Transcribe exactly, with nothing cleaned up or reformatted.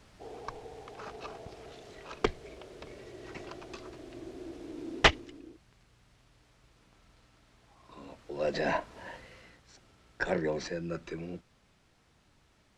おばちゃんすっかりお世話になってもう。